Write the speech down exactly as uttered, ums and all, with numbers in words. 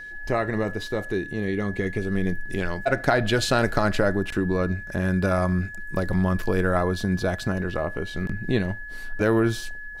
talking about the stuff that, you know, you don't get, because I mean, it, you know, I just signed a contract with True Blood, and um, like a month later I was in Zack Snyder's office, and you know, there was